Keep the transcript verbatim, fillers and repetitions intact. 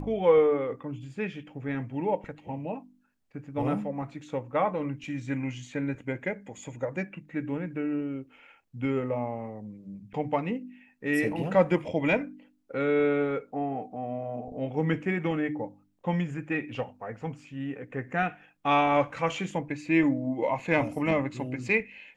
cours, euh, comme je disais, j'ai trouvé un boulot après trois mois. C'était dans Ouais. l'informatique sauvegarde. On utilisait le logiciel NetBackup pour sauvegarder toutes les données de, de la euh, compagnie. Et C'est en bien. cas de problème, euh, on, on- on remettait les données, quoi. Comme ils étaient, genre, par exemple, si quelqu'un a craché son P C ou a fait un Ah, problème c'est avec son bien. P C,